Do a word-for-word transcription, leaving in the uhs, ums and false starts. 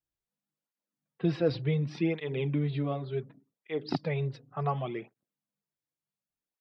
This has been seen in individuals with Epstein's anomaly.